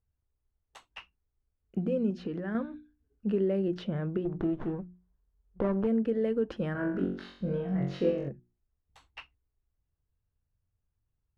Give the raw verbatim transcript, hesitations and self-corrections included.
Dini chilam gilegi chiang bij duju. Dogen gilego tiang bij ni achel.